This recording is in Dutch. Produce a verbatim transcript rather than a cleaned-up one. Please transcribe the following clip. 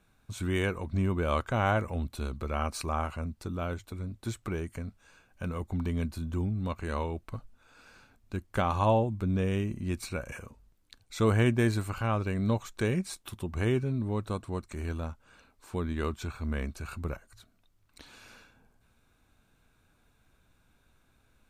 ons weer opnieuw bij elkaar om te beraadslagen, te luisteren, te spreken en ook om dingen te doen, mag je hopen. De Kahal Bnei Yisrael. Zo heet deze vergadering nog steeds. Tot op heden wordt dat woord Kehillah voor de Joodse gemeente gebruikt.